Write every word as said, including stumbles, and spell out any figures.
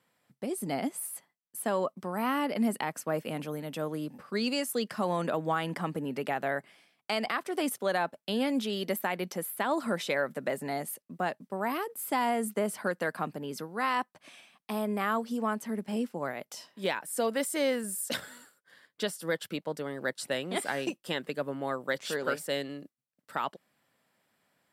business. So Brad and his ex-wife, Angelina Jolie, previously co-owned a wine company together. And after they split up, Angie decided to sell her share of the business. But Brad says this hurt their company's rep, and now he wants her to pay for it. Yeah, so this is just rich people doing rich things. I can't think of a more rich Truly. person problem.